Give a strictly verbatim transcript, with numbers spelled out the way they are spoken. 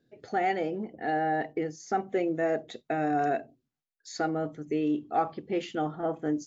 planning uh, is something that uh, some of the occupational health and